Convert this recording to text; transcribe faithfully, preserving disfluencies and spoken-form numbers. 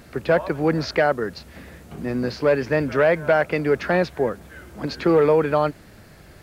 protective wooden scabbards. And the sled is then dragged back into a transport. Once two are loaded on,